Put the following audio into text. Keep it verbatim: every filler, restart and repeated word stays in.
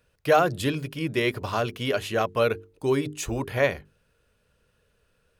کیا جلد کی دیکھ بھال کی اشیاء پر کوئی چھوٹ ہے؟